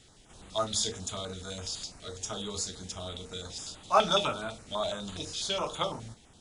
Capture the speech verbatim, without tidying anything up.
I'm sick and tired of this. I can tell you're sick and tired of this. I love it. Martin. It's Sherlock Holmes.